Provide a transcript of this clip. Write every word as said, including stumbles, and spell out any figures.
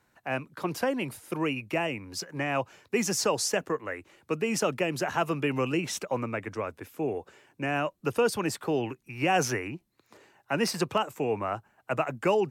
Um, containing three games. Now, these are sold separately, but these are games that haven't been released on the Mega Drive before. Now, the first one is called Yazzie, and this is a platformer about a gold